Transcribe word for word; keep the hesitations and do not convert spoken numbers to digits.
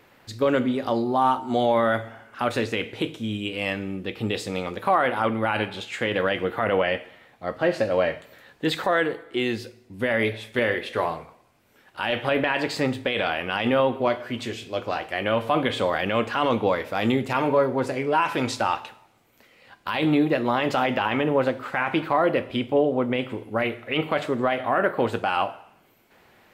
is going to be a lot more, how should I say, picky in the conditioning of the card. I would rather just trade a regular card away or playset away. This card is very, very strong. I have played Magic since beta, and I know what creatures look like. I know Fungasaur, I know Tamagorf. I knew Tamagorf was a laughingstock. I knew that Lion's Eye Diamond was a crappy card that people would make, write, Inquest would write articles about.